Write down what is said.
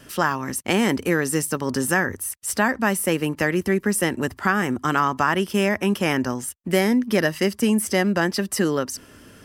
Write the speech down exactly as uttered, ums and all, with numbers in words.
flowers, and irresistible desserts. Start by saving thirty-three percent with Prime on all body care and candles. Then get a fifteen-stem bunch of tulips